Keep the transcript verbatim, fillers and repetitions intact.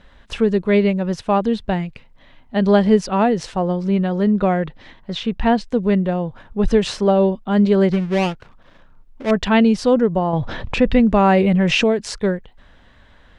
through the grating of his father's bank, and let his eyes follow Lena Lingard as she passed the window with her slow, undulating walk, or Tiny Soderball tripping by in her short skirt.